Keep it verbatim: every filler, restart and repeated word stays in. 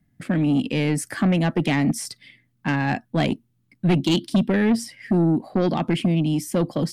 for me is coming up against uh, like the gatekeepers who hold opportunities so close